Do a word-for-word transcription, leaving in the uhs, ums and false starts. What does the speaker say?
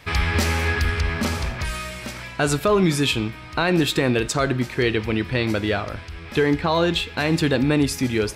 As a fellow musician, I understand that it's hard to be creative when you're paying by the hour. During college, I interned at many studios